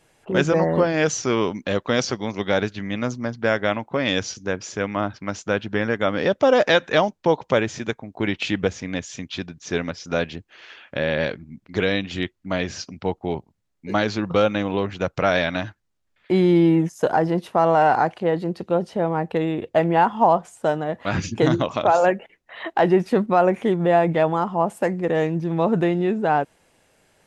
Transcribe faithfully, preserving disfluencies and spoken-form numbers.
Mas Pois eu não é, conheço, é, eu conheço alguns lugares de Minas, mas B H eu não conheço. Deve ser uma, uma cidade bem legal. E é, pare- é- é um pouco parecida com Curitiba, assim, nesse sentido de ser uma cidade é, grande, mas um pouco mais urbana e longe da praia, né? isso, a gente fala, aqui a gente gosta de chamar que é minha roça, né? Mas, Que a gente nossa, fala, que- a gente fala que B H é uma roça grande, modernizada.